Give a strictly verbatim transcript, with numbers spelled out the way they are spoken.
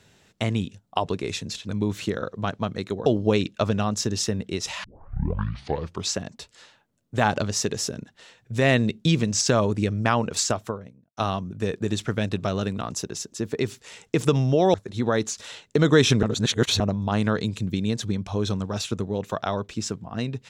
any obligations to move here might, might make it work. The weight of a non-citizen is five percent that of a citizen. Then even so, the amount of suffering um, that, that is prevented by letting non-citizens. If if if the moral that he writes, immigration is not a minor inconvenience we impose on the rest of the world for our peace of mind,